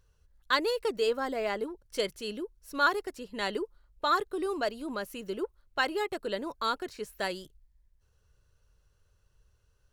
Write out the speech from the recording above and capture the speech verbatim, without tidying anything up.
అనేక దేవాలయాలు, చర్చిలు, స్మారక చిహ్నాలు, పార్కులు మరియు మసీదులు పర్యాటకులను ఆకర్షిస్తాయి.